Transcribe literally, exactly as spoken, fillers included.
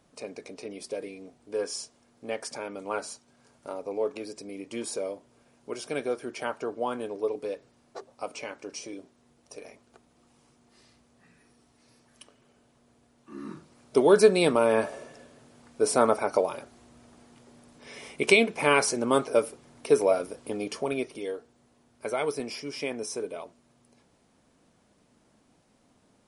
intend to continue studying this next time unless uh, the Lord gives it to me to do so. We're just going to go through chapter one and a little bit of chapter two today. The words of Nehemiah, the son of Hakaliah. It came to pass in the month of Kislev, in the twentieth year, as I was in Shushan the citadel,